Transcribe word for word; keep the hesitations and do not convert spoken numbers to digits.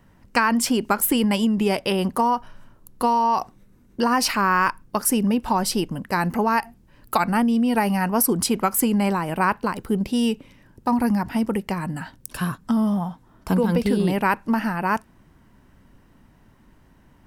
การฉีดวัคซีนในอินเดียเองก็ก็ล่าช้าวัคซีนไม่พอฉีดเหมือนกันเพราะว่าก่อนหน้านี้มีรายงานว่าศูนย์ฉีดวัคซีนในหลายรัฐหลายพื้นที่ต้องระงับให้บริการนะค่ะอ๋อรวมไปถึงในรัฐมหาราช